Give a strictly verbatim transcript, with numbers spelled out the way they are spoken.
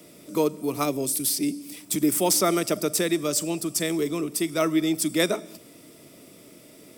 God will have us to see. Today, First Samuel chapter thirty, verse one to ten, we're going to take that reading together.